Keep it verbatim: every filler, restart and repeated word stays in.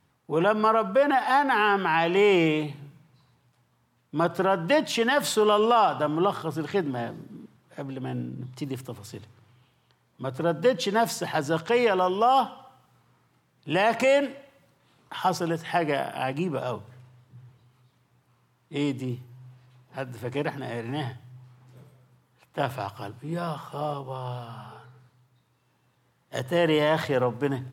ولما ربنا أنعم عليه ما ترددش نفسه لله. ده ملخص الخدمة قبل ما نبتدي في تفاصيلها. ما ترددش نفس حزقية لله، لكن حصلت حاجة عجيبة أوي. إيه دي؟ حد فاكر احنا قريناها؟ ارتفع قلبي. يا خبر، أتاري يا أخي ربنا